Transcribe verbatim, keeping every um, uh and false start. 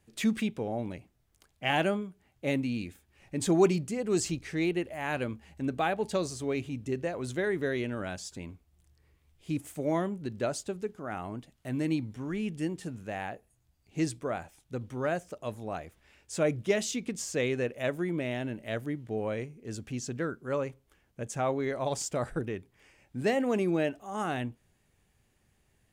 Two people only, Adam and Eve. And so what he did was he created Adam, and the Bible tells us the way he did that was very, very interesting. He formed the dust of the ground, and then he breathed into that his breath, the breath of life. So I guess you could say that every man and every boy is a piece of dirt, really. That's how we all started. Then when he went on,